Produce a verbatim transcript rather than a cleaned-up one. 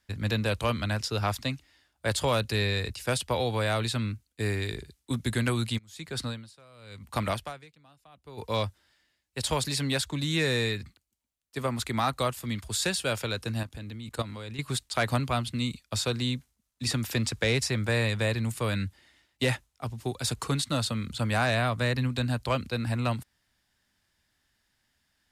med den der drøm, man altid har haft, ikke? Og jeg tror, at øh, de første par år, hvor jeg jo ligesom øh, begyndte at udgive musik og sådan noget, jamen, så øh, kom der også bare virkelig meget fart på, og jeg tror også ligesom, jeg skulle lige... Øh, det var måske meget godt for min proces i hvert fald, at den her pandemi kom, hvor jeg lige kunne trække håndbremsen i, og så lige ligesom finde tilbage til, hvad, hvad er det nu for en... Ja, apropos, altså kunstner, som, som jeg er, og hvad er det nu, den her drøm, den handler om?